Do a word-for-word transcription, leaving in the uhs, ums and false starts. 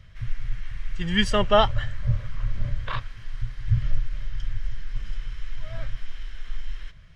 Petite vue sympa.